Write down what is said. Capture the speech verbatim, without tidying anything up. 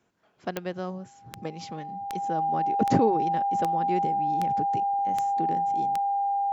fundamentals management it's a module two in a it's a module that we have to take as students in